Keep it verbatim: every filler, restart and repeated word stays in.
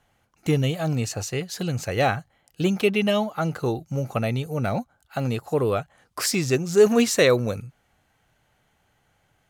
दिनै आंनि सासे सोलोंसाया लिंक्डइनआव आंखौ मुंख'नायनि उनाव आंनि खर'आ खुसिजों जोमै सायावमोन।